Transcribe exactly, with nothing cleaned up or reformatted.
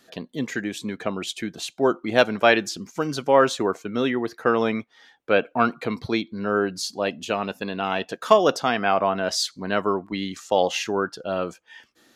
can introduce newcomers to the sport. We have invited some friends of ours who are familiar with curling, but aren't complete nerds like Jonathan and I to call a timeout on us whenever we fall short of